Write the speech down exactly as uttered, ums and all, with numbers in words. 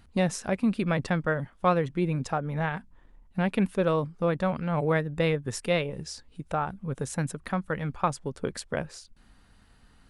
Yes, I can keep my temper. Father's beating taught me that. And I can fiddle, though I don't know where the Bay of Biscay is, he thought, with a sense of comfort impossible to express.